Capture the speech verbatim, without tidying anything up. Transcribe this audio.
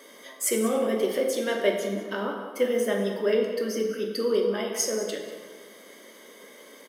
Ses membres étaient Fatima Patin A, Teresa Miguel, Tosé Brito et Mike Surgeon.